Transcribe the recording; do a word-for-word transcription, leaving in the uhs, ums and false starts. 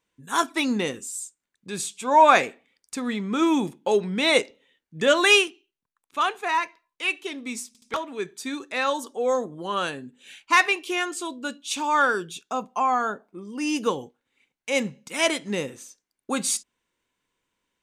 nothingness, destroy, to remove, omit, delete. Fun fact, it can be spelled with two L's or one. Having canceled the charge of our legal indebtedness, which